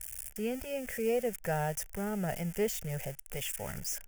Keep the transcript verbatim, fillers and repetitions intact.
The Indian creative gods Brahma and Vishnu had fish forms.